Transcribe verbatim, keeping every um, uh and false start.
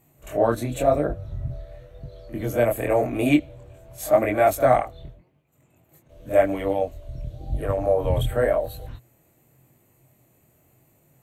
towards each other, because then if they don't meet, somebody messed up. Then we will, you know, mow those trails.